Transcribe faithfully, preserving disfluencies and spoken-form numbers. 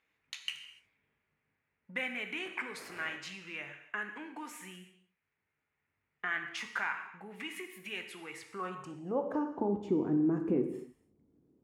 Benin dey close to Nigeria, and Ngozi and Chuka go visit there to explore the local culture and markets.